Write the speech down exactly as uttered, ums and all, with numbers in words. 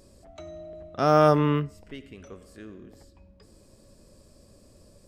Um. Speaking of zoos.